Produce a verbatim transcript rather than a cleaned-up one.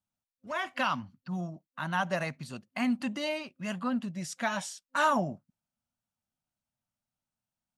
Welcome to another episode, and today we are going to discuss how